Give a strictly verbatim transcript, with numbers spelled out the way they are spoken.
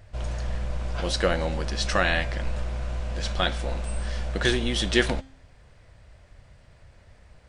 what's going on with this track and this platform, because it used a different